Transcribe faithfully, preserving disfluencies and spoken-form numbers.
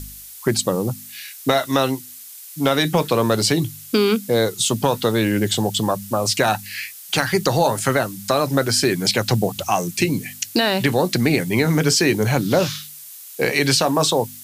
Skitspännande. Men, men när vi pratar om medicin mm. eh, så pratar vi ju liksom också om att man ska kanske inte ha en förväntan att medicinen ska ta bort allting. Nej. Det var inte meningen med medicinen heller. Eh, är det samma sak